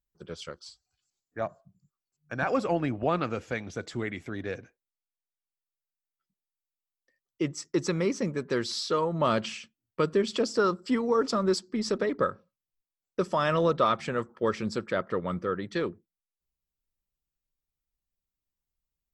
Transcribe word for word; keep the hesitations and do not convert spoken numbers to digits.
the districts. Yep. And that was only one of the things that two eighty-three did. It's it's amazing that there's so much, but there's just a few words on this piece of paper. The final adoption of portions of Chapter one thirty-two.